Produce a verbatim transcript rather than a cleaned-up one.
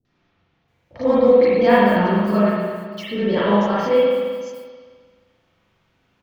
Prends donc garde à ton col, tu peux bien embrasser.